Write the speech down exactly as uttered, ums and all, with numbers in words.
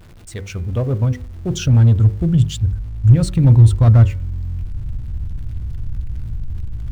przebudowy bądź utrzymanie dróg publicznych. Wnioski mogą składać